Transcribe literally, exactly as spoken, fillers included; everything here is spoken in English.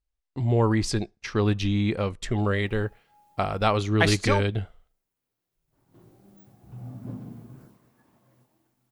more recent trilogy of Tomb Raider. Uh, that was really still, good.